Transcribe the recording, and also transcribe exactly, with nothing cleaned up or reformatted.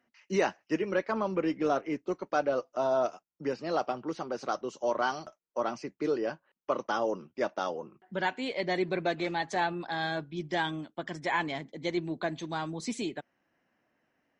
Iya, jadi mereka memberi gelar itu kepada uh, biasanya delapan puluh sampai seratus orang, orang sipil ya, per tahun, tiap tahun. Berarti eh, dari berbagai macam uh, bidang pekerjaan ya, jadi bukan cuma musisi.